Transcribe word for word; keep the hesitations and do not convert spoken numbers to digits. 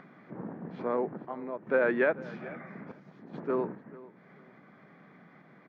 So I'm not there yet. Still